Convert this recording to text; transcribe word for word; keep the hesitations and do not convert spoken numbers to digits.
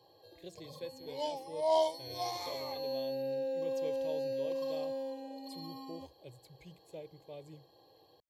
Christliches Festival in Erfurt. Äh, ich glaube, am Ende waren über zwölftausend Leute da. Zu hoch, also zu Peak-Zeiten quasi.